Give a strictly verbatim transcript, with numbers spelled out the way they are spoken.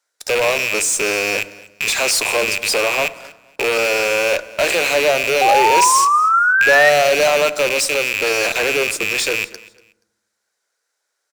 طبعا، بس آه، مش حاسه خالص بصراحة. واخر حاجة عندنا الاي اس، ده ليه علاقة مثلا بحاجات الانفورميشن